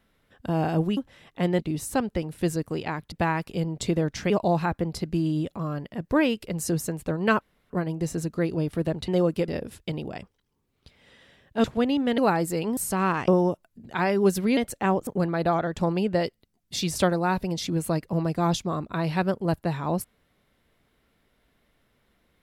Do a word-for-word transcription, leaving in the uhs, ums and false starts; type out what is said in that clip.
uh, a week and then do something physically act back into their training. All happen to be on a break. And so since they're not running, this is a great way for them to, they will get it anyway. A twenty minute realizing sigh. So I was reading it out when my daughter told me that she started laughing and she was like, oh my gosh, Mom, I haven't left the house